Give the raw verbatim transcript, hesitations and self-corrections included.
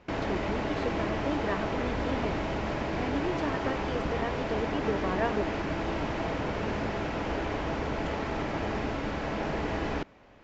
छुट्टियों की शिकायतें ग्राहकों ने की हैं। मैं नहीं चाहता कि इस तरह की गलती दोबारा हो।